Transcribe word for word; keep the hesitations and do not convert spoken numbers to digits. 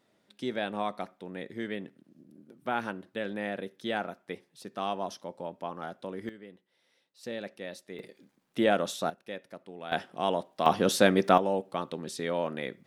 kiveen hakattu, niin hyvin vähän Del Neri kierrätti sitä avauskokoonpanoa, että oli hyvin selkeästi tiedossa, että ketkä tulee aloittaa. Jos ei mitään loukkaantumisia ole, niin